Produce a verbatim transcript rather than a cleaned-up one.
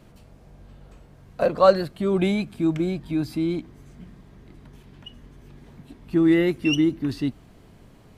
I will call this Q D, Q B, Q C, Q A, Q B, Q C.